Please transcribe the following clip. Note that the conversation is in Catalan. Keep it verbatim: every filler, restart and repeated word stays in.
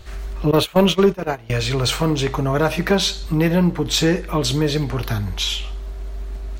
Les fonts literàries i les fonts iconogràfiques n'eren potser els més importants.